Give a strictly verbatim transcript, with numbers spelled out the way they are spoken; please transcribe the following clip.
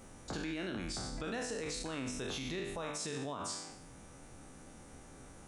to be enemies. Vanessa explains that she did fight Sid once.